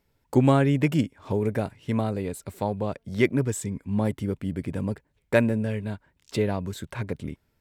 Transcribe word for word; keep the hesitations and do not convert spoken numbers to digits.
ꯀꯨꯃꯥꯔꯤꯗꯒꯤ ꯍꯧꯔꯒ ꯍꯤꯃꯥꯂꯌꯥꯁ ꯐꯥꯎꯕ ꯌꯦꯛꯅꯕꯁꯤꯡ ꯃꯥꯏꯊꯤꯕ ꯄꯤꯕꯒꯤꯗꯃꯛ ꯀꯟꯅꯅꯔꯅ ꯆꯦꯔꯥꯕꯨꯁꯨ ꯊꯥꯒꯠꯂꯤ꯫